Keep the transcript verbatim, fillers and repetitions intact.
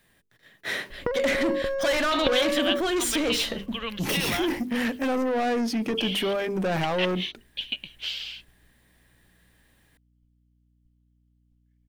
Play it on the way to the police station. And otherwise, you get to join the Hallowed.